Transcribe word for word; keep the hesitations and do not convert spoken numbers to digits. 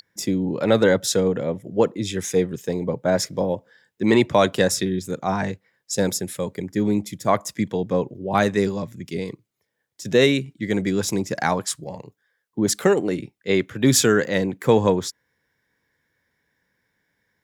to another episode of What is Your Favorite Thing About Basketball, the mini podcast series that I, Samson Folk, am doing to talk to people about why they love the game. Today, you're going to be listening to Alex Wong, who is currently a producer and co-host